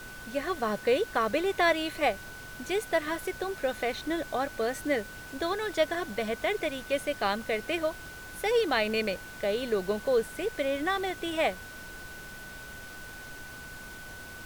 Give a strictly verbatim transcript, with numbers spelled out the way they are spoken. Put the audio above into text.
यह वाकई काबिल-ए-तारीफ है। जिस तरह से तुम प्रोफेशनल और पर्सनल दोनों जगह बेहतर तरीके से काम करते हो, सही मायने में कई लोगों को उससे प्रेरणा मिलती है।